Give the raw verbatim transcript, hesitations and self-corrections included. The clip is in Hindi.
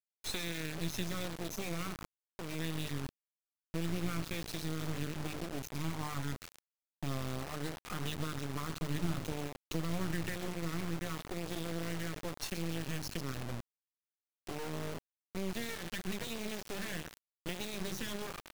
से इस चीज़ अगर पूछूँगा तो नहीं नहीं फिर भी मैं आपसे इस चीज़ बात पूछूँगा और अगर अगली बार जब बात होगी ना तो थोड़ा और डिटेल में बताना, क्योंकि आपको मुझे लग रहा है कि आपको अच्छी नॉलेज है इसके बारे में। तो मुझे टेक्निकल नॉलेज तो है, लेकिन जैसे अब